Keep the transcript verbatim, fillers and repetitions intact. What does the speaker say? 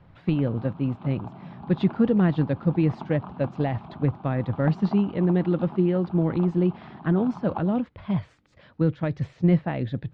field of these things. But you could imagine there could be a strip that's left with biodiversity in the middle of a field more easily. And also a lot of pests will try to sniff out a